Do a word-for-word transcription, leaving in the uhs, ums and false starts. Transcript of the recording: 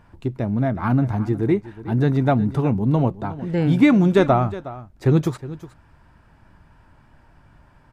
때문에 많은 단지들이 안전진단 문턱을 못 넘었다. 네. 이게 문제다. 재건축